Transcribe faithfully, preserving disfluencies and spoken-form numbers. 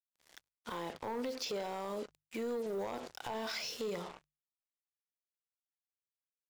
I only tell you what I hear.